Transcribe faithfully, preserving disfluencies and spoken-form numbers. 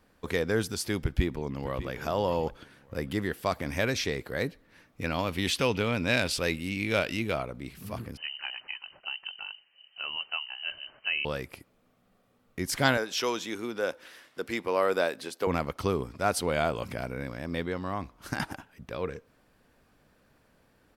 Okay, there's the stupid people in the world. Like, hello, like give your fucking head a shake, right? You know, if you're still doing this, like you got you got to be fucking like. It's kind of shows you who the the people are that just don't have a clue. That's the way I look at it, anyway. Maybe I'm wrong. I doubt it.